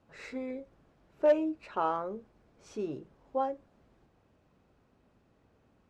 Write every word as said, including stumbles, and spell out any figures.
诗非常喜欢。